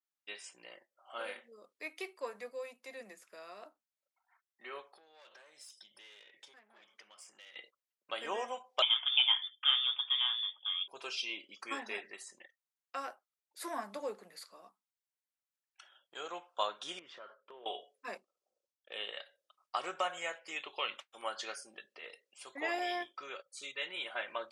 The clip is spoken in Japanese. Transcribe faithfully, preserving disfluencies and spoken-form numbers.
ですね。はい。え、結構旅行行ってるんですか？旅行は大好きで結構行ってますね。はいはい、まあヨーロッパ今年行く予定ですね。はいはい、あ、そうなん、どこ行くんですか？ヨーロッパ、ギリシャと、はい、えー、アルバニアっていうところに友達が住んでて、そこに行くついでに、はい、まあ